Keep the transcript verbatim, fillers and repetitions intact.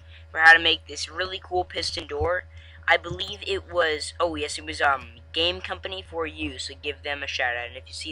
for how to make this really cool piston door. I believe it was, oh yes, it was um Game Company for You, so give them a shout out. And if you see